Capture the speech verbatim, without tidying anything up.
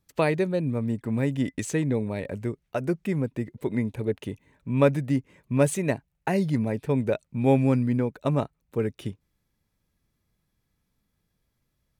Spider-Man ꯃꯃꯤ ꯀꯨꯝꯍꯩꯒꯤ ꯏꯁꯩ-ꯅꯣꯡꯃꯥꯏ ꯑꯗꯨ ꯑꯗꯨꯛꯀꯤ ꯃꯇꯤꯛ ꯄꯨꯛꯅꯤꯡ ꯊꯧꯒꯠꯈꯤ ꯃꯗꯨꯗꯤ ꯃꯁꯤꯅ ꯑꯩꯒꯤ ꯃꯥꯏꯊꯣꯡꯗ ꯃꯣꯃꯣꯟ-ꯃꯤꯅꯣꯛ ꯑꯃ ꯄꯨꯔꯛꯈꯤ ꯫